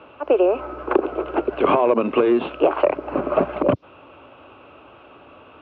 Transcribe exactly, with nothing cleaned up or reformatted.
Copy, dear. To Holloman, please. Yes, sir.